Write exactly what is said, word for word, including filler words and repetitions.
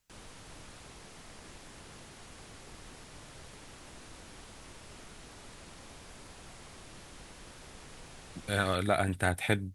آه لا، انت هتحب